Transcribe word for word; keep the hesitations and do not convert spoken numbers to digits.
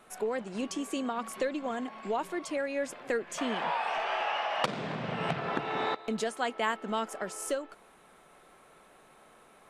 Score, the U T C Mocs thirty-one, Wofford Terriers thirteen. And just like that, the Mocs are so